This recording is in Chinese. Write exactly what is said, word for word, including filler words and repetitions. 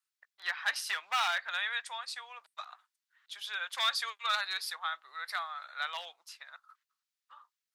也还行吧，可能因为装修了吧，就是装修了他就喜欢，比如说这样来捞我们钱。